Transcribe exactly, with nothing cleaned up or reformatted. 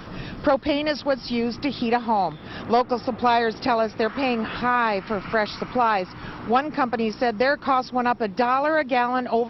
Propane is what's used to heat a home. Local suppliers tell us they're paying high for fresh supplies. One company said their costs went up a dollar a gallon over